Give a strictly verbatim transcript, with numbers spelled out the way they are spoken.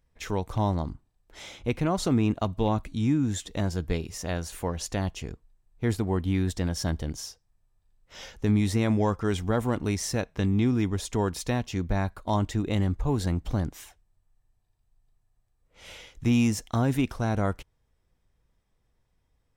structural column. It can also mean a block used as a base, as for a statue. Here's the word used in a sentence. The museum workers reverently set the newly restored statue back onto an imposing plinth. These ivy-clad arcades